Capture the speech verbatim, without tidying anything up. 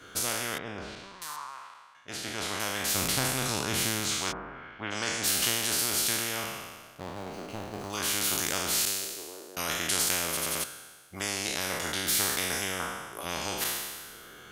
is not here in is because we're having some technical issues with, we're making some changes in the studio. We're having some technical issues with the others. I can just have me and a producer in here. Uh,